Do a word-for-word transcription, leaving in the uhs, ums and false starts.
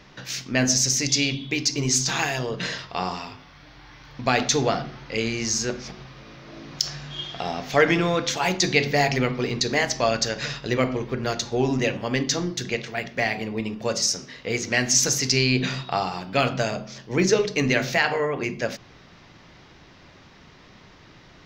Manchester City beat in style uh, by two one. Is Uh, Firmino tried to get back Liverpool into match, but uh, Liverpool could not hold their momentum to get right back in winning position. As Manchester City uh, got the result in their favor with the